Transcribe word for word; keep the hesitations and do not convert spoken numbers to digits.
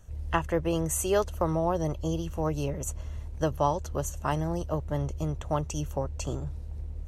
After being sealed for more than eighty-four years, the vault was finally opened in twenty fourteen.